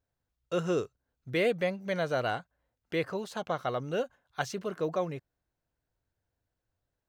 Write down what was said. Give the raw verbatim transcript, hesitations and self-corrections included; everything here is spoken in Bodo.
ओहो, बे बेंक मेनेजारआ बेखौ साफा खालामनो आसिफोरखौ गावनि